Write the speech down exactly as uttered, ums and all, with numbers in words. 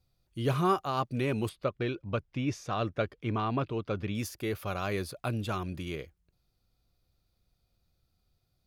یہاں آپ نے مستقل بتیس سال تک امامت و تدریس کے فرائض انجام دیے۔